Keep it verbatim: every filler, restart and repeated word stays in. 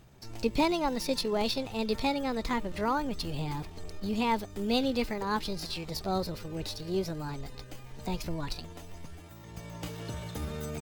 Depending on the situation and depending on the type of drawing that you have, you have many different options at your disposal for which to use alignment. Thanks for watching.